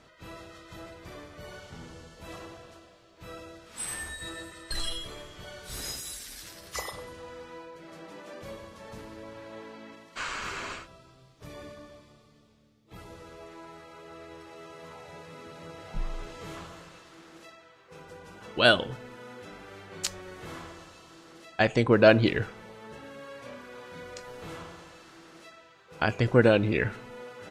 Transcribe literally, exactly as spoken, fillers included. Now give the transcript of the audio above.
Well, I think we're done here. I think we're done here.